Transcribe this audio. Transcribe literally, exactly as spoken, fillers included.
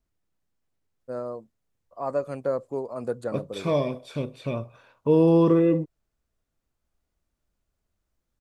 अ, आधा घंटा आपको अंदर जाना अच्छा पड़ेगा। अच्छा अच्छा। और